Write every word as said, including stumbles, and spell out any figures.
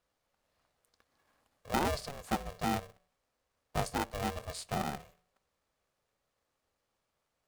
Rising from the dead was not the end of the story.